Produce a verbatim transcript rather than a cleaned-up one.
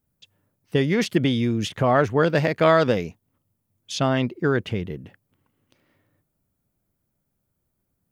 There used to be used cars. Where the heck are they? Signed, Irritated.